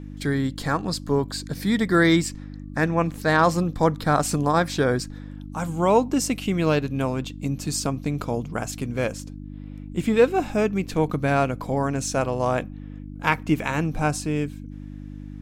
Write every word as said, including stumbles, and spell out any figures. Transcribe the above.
countless books, a few degrees, and one thousand podcasts and live shows, I've rolled this accumulated knowledge into something called Rask Invest. If you've ever heard me talk about a core and a satellite, active and passive,